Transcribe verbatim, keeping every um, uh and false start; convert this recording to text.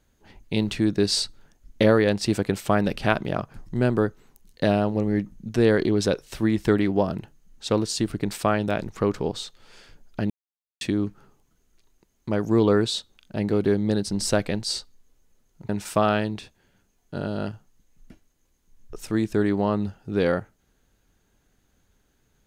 into this area and see if I can find that cat meow. Remember, uh, when we were there, it was at three thirty-one. So let's see if we can find that in Pro Tools. I need to my rulers and go to minutes and seconds and find uh, three thirty-one there.